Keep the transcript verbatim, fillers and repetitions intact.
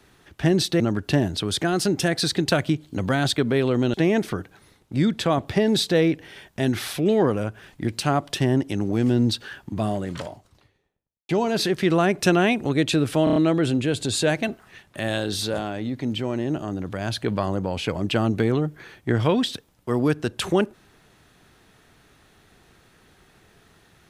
Penn State, number ten. So Wisconsin, Texas, Kentucky, Nebraska, Baylor, Minnesota, Stanford, Utah, Penn State, and Florida, your top ten in women's volleyball. Join us if you'd like tonight. We'll get you the phone numbers in just a second as uh, you can join in on the Nebraska Volleyball Show. I'm John Baylor, your host. We're with the twenty